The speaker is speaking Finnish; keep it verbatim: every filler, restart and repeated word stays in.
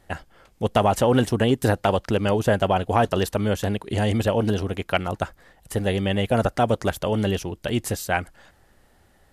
Mutta tavallaan se onnellisuuden itsensä tavoitteleminen on usein tavallaan niin kuin haitallista myös sen, niin kuin ihan ihmisen onnellisuudenkin kannalta. Et sen takia meidän ei kannata tavoitella sitä onnellisuutta itsessään,